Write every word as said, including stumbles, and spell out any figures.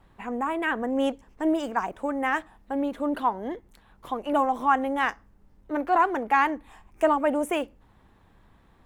ทำได้นะมันมีมันมีอีกหลายทุนนะมันมีทุนของของอีกโรงละครนึงอ่ะมันก็รับเหมือนกันแกลองไปดูสิ